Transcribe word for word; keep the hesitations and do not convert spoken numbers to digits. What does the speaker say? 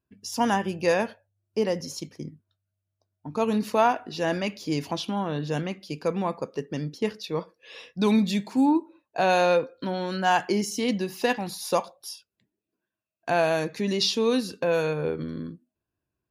sans la rigueur et la discipline. Encore une fois, j'ai un mec qui est, franchement, j'ai un mec qui est comme moi, quoi, peut-être même pire, tu vois. Donc, du coup, euh, on a essayé de faire en sorte euh, que les choses, euh,